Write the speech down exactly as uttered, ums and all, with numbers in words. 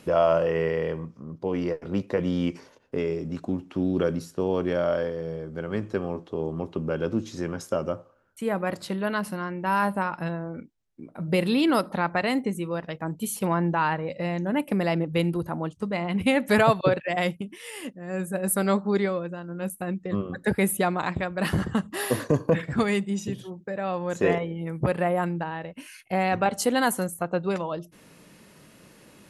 e poi è ricca di, eh, di cultura, di storia, è veramente molto, molto bella. Tu ci sei mai stata? Sì, a Barcellona sono andata, eh, a Berlino, tra parentesi, vorrei tantissimo andare. Eh, non è che me l'hai venduta molto bene, però vorrei. Eh, so- sono curiosa, nonostante il Mm. fatto che sia macabra, come dici tu, però Sì. vorrei, vorrei andare. Eh, a Barcellona sono stata due volte.